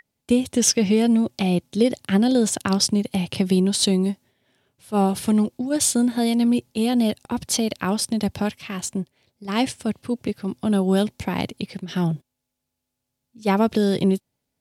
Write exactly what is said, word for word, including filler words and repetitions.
Det, du skal høre nu, er et lidt anderledes afsnit af Kan Venus synge. For for nogle uger siden havde jeg nemlig æren af at optage et afsnit af podcasten live for et publikum under World Pride i København. Jeg var blevet inviteret